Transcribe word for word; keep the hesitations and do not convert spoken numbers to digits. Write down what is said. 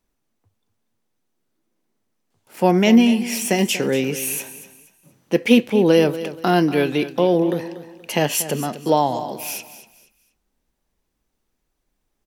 For many centuries, the people lived under the Old Testament laws.